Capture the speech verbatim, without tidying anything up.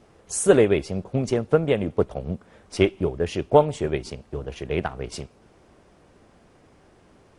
四类卫星空间分辨率不同，且有的是光学卫星，有的是雷达卫星。